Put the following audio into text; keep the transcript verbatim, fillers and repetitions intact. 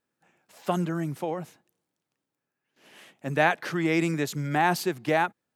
thundering forth. And that creating this massive gap